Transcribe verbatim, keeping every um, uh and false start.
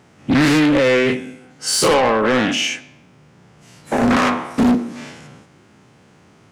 using a saw wrench.